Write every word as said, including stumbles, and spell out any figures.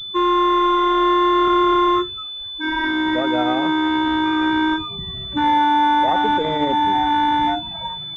Devagar. Quatro tempos.